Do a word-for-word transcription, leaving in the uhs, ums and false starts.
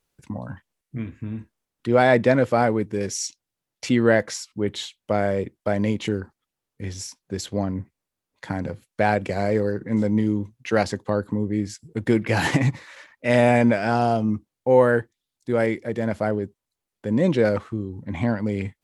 more. Mm-hmm. Do I identify with this T-Rex, which by by nature is this one kind of bad guy, or in the new Jurassic Park movies, a good guy? and um, or do I identify with the ninja, who inherently